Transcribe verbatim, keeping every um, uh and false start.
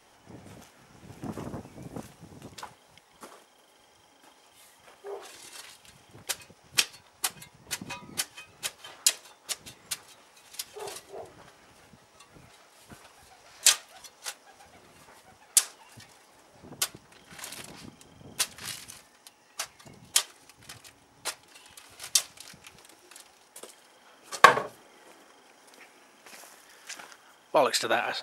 Bollocks to that.